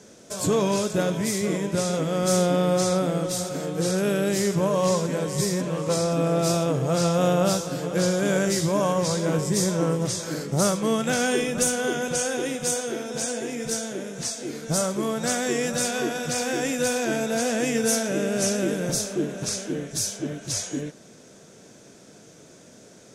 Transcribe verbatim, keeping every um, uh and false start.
تو دویدم ای بایزید قهر، ای بایزید همون ای دل ای دل ای دل همون ای دل ای دل ای دل